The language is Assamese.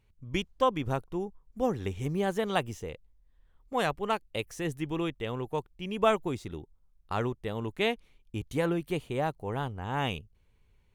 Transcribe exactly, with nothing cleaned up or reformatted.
বিত্ত বিভাগটো বৰ লেহেমীয়া যেন লাগিছে। মই আপোনাক এক্সেছ দিবলৈ তেওঁলোকক তিনিবাৰ কৈছিলো আৰু তেওঁলোকে এতিয়ালৈকে সেয়া কৰা নাই।